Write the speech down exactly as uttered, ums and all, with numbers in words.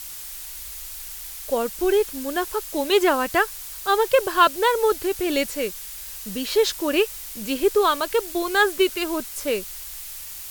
Corporate মুনাফা কমে যাওয়াটা আমাকে ভাবনার মধ্যে ফেলেছে, বিশেষ করে যেহেতু আমাকে বোনাস দিতে হচ্ছে।